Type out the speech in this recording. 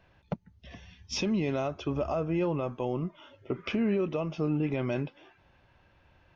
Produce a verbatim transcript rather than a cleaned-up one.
Similar to the alveolar bone, the periodontal ligament